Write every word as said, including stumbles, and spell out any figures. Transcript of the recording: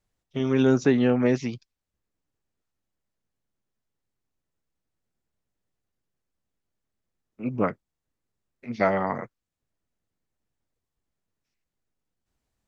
Y me lo enseñó Messi. Va, va, va.